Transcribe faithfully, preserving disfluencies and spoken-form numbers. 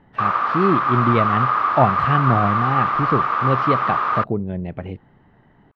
ครับที่อินเดียนั้นอ่อนค่าน้อยมากที่สุดเมื่อเทียบกับสกุลเงินในประเทศ